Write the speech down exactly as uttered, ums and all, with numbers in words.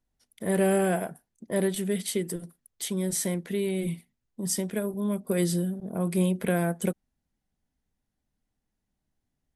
Era, era divertido. Tinha sempre, sempre alguma coisa, alguém para